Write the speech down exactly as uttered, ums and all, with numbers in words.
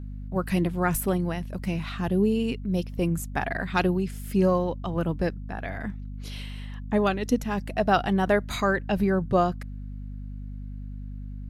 we're kind of wrestling with, okay, how do we make things better? How do we feel a little bit better? I wanted to talk about another part of your book